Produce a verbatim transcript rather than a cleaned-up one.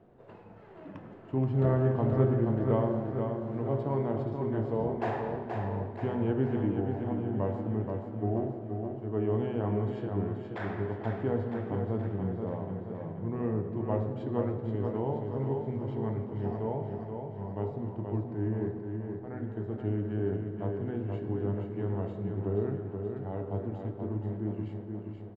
좋으신 하나님 감사드립니다. 오늘 화창한 날씨 속에서 어, 귀한 예배드리고 하나님 말씀을 듣고 제가 영의 양식을 제가 받게 하시면 감사드립니다. 오늘 또 말씀 시간을 통해서 선거 공부 시간을 통해서 어, 말씀을 또 볼 때에 하나님께서 저에게 나타내 주시고자 하는 귀한 말씀들을 잘 받을 수 있도록 인도해 주시고